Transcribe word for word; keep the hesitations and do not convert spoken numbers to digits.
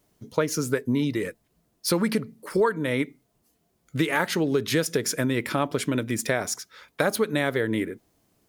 places that need it. So we could coordinate the actual logistics and the accomplishment of these tasks. That's what NavAir needed.